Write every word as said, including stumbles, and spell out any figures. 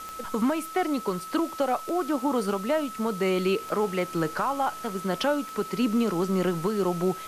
В майстерні конструктора одягу розробляють моделі, роблять лекала та визначають потрібні розміри виробу.